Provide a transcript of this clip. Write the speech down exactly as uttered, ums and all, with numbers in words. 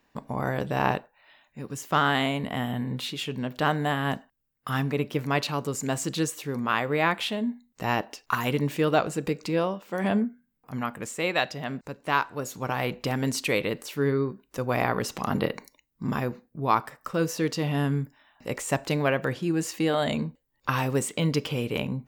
or that it was fine and she shouldn't have done that. I'm going to give my child those messages through my reaction, that I didn't feel that was a big deal for him. I'm not going to say that to him, but that was what I demonstrated through the way I responded. My walk closer to him, accepting whatever he was feeling. I was indicating